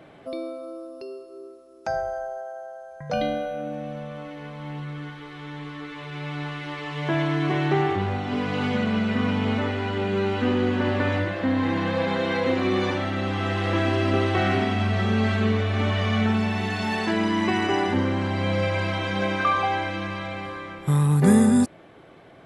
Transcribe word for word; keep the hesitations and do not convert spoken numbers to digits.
어느